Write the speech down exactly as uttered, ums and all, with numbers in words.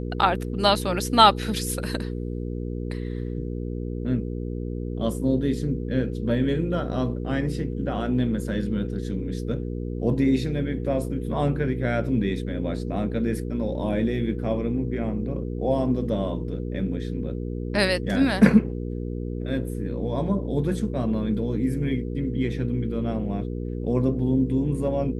Artık bundan sonrası ne yapıyoruz? Evet. Aslında o değişim, evet, benim benim de a- aynı şekilde annem mesela İzmir'e taşınmıştı. O değişimle birlikte aslında bütün Ankara'daki hayatım değişmeye başladı. Ankara'da eskiden o aile evi kavramı bir anda o anda dağıldı en başında. Evet, değil Yani mi? evet, o ama o da çok anlamlıydı. O İzmir'e gittiğim bir yaşadığım bir dönem var. Orada bulunduğum zaman